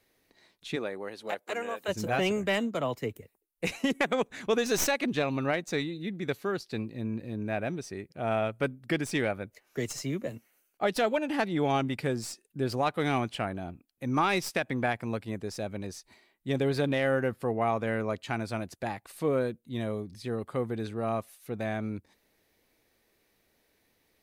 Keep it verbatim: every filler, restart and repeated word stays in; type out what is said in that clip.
Chile, where his wife... I, I don't know if that's a thing, Ben, but I'll take it. yeah, well, well, there's a second gentleman, right? So you, you'd be the first in, in, in that embassy. Uh, but good to see you, Evan. Great to see you, Ben. All right, so I wanted to have you on because there's a lot going on with China. And my stepping back and looking at this, Evan, is, you know, there was a narrative for a while there, like China's on its back foot, you know, zero COVID is rough for them.